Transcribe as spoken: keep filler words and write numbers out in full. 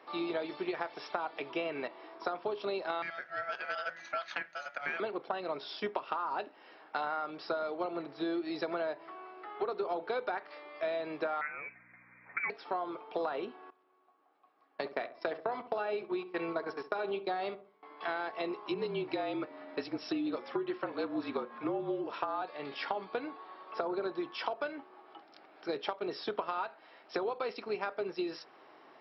You, you know, you really have to start again. So unfortunately, um, we're playing it on super hard. Um, so what I'm going to do is I'm going to, what I'll do, I'll go back and uh, it's from play. Okay, so from play we can, like I said, start a new game. Uh, and in the new game, as you can see, you've got three different levels. You've got normal, hard, and chompin'. So we're going to do choppin'. So choppin' is super hard. So what basically happens is